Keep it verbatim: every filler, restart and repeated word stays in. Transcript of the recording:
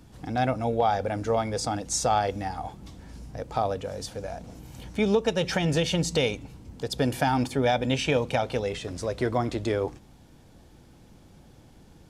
And I don't know why, but I'm drawing this on its side now. I apologize for that. If you look at the transition state that's been found through ab initio calculations, like you're going to do,